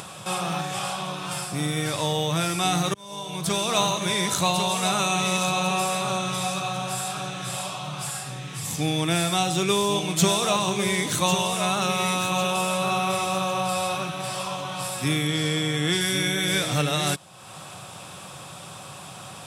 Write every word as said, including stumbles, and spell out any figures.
اوه محروم تو را میخواند، خون مظلوم تو را میخواند.